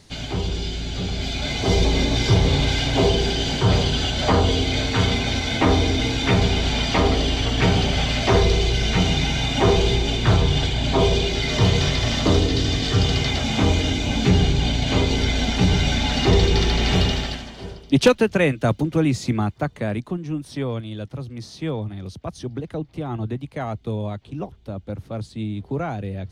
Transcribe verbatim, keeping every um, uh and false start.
diciotto e trenta, puntualissima, attacca Ricongiunzioni, la trasmissione, lo spazio blackoutiano dedicato a chi lotta per farsi curare, a